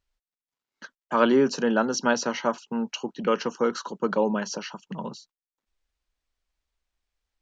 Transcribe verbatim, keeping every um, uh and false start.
Parallel zu den Landesmeisterschaften trug die Deutsche Volksgruppe Gaumeisterschaften aus.